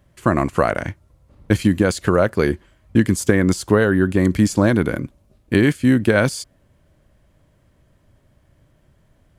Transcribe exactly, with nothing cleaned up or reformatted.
friend on Friday. If you guess correctly, you can stay in the square your game piece landed in. If you guess